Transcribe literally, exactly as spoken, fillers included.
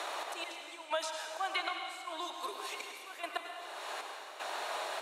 Nenhumas, quando é nome do seu lucro.